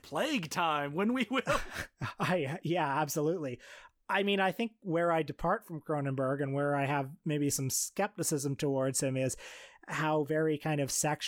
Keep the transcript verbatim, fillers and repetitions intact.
Plague Time, when we will. I yeah, absolutely. I mean, I think where I depart from Cronenberg and where I have maybe some skepticism towards him is how very kind of sexual